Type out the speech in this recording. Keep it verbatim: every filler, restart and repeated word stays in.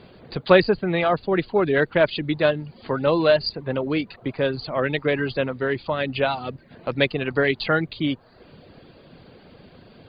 To place us in the R forty-four, the aircraft should be done for no less than a week because our integrator has done a very fine job of making it a very turnkey